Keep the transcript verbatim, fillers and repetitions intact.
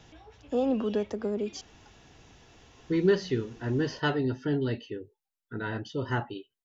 Я не буду это говорить. We miss you and miss having a friend like you, and I am so happy